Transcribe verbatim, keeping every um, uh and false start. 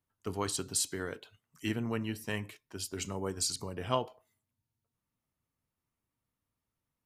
the voice of the Spirit. Even when you think this, there's no way this is going to help,